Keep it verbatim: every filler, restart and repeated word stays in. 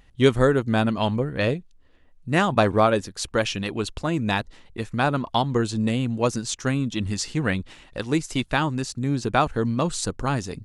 You have heard of Madame Ombre, eh? Now, by Rade's expression, it was plain that, if Madame Ombre's name wasn't strange in his hearing, at least he found this news about her most surprising.